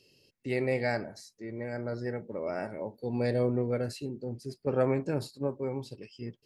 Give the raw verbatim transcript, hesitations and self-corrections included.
tiene ganas, tiene ganas de ir a probar o comer a un lugar así, entonces pues realmente nosotros no podemos elegir.